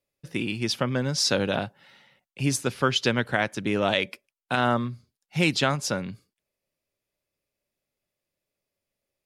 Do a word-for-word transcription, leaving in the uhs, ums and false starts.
He's from Minnesota. He's the first Democrat to be like, um, hey, Johnson,